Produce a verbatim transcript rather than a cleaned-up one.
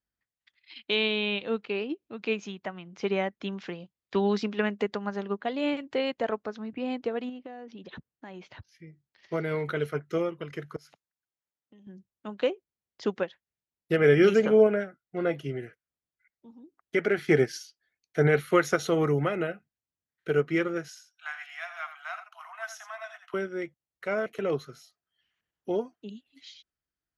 Eh, ok, ok, sí, también sería team frío. Tú simplemente tomas algo caliente, te arropas muy bien, te abrigas y ya, ahí está. Sí. Pone un calefactor, cualquier cosa. Ujú, ok, súper, Ya, mira, yo listo. tengo una, una aquí, mira. Ujú. ¿Qué prefieres? ¿Tener fuerza sobrehumana, pero pierdes la habilidad de hablar por una semana después de cada vez que la usas? ¿O Ish.